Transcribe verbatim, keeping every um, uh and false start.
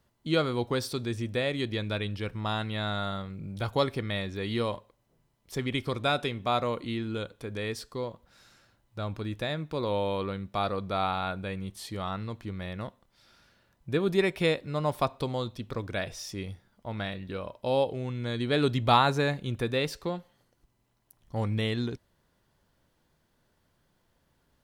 Io avevo questo desiderio di andare in Germania da qualche mese. Io, se vi ricordate, imparo il tedesco da un po' di tempo, lo, lo imparo da, da inizio anno più o meno. Devo dire che non ho fatto molti progressi, o meglio, ho un livello di base in tedesco, o nel